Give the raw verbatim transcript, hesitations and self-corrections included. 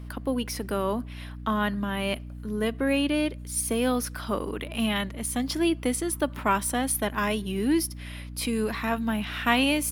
a couple weeks ago on my Liberated sales code, and essentially this is the process that I used to have my highest